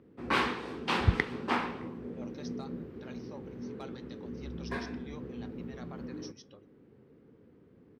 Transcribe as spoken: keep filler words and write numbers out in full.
La orquesta realizó principalmente conciertos de estudio en la primera parte de su historia.